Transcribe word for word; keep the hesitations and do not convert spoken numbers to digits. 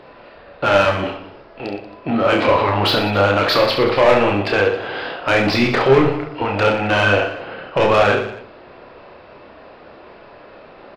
ähm, einfach, wir müssen äh, nach Salzburg fahren und äh, einen Sieg holen und dann, äh, aber